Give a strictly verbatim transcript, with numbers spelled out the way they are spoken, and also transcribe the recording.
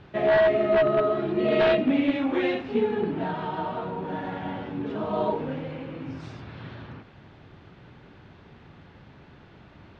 Need me with you now and always.